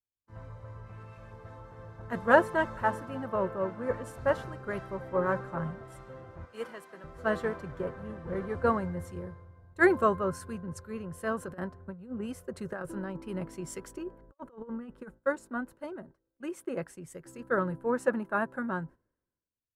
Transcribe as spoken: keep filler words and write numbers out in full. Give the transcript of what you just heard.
At Rasnack Pasadena Volvo, we're especially grateful for our clients. It has been a pleasure to get you where you're going this year. During Volvo Sweden's greeting sales event, when you lease the two thousand nineteen X C sixty, Volvo will make your first month's payment. Lease the X C sixty for only four hundred seventy-five dollars per month.